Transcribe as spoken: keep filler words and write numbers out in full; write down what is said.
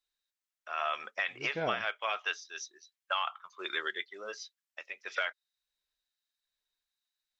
Um, and if go. my hypothesis is not completely ridiculous, I think the fact